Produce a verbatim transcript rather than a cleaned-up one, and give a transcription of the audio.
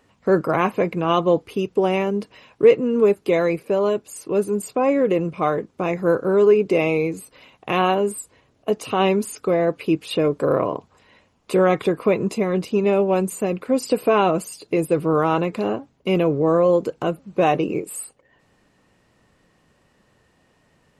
Her graphic novel Peatland, written with Gary Phillips, was inspired in part by her early days as a Times Square peep show girl. Director Quentin Tarantino once said, "Krista Faust is a Veronica in a world of Bettys."